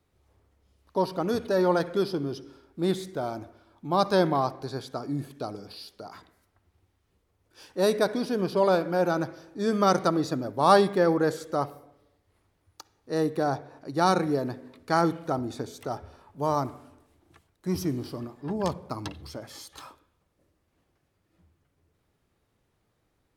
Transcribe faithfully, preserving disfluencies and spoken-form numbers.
Koska nyt ei ole kysymys mistään matemaattisesta yhtälöstä. Eikä kysymys ole meidän ymmärtämisemme vaikeudesta, eikä järjen käyttämisestä, vaan kysymys on luottamuksesta.